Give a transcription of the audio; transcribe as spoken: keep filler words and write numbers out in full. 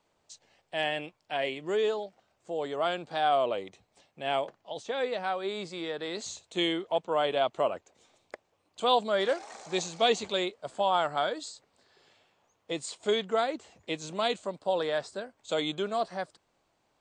and a reel for your own power lead. Now, I'll show you how easy it is to operate our product. twelve metre, this is basically a fire hose. It's food grade, it is made from polyester, so you do not have to